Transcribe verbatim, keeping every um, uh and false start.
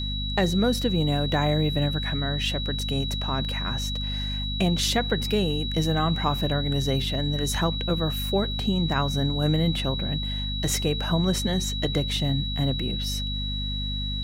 As most of you know, Diary of an Overcomer is Shepherd's Gate's podcast, and Shepherd's Gate is a nonprofit organization that has helped over fourteen thousand women and children escape homelessness, addiction, and abuse.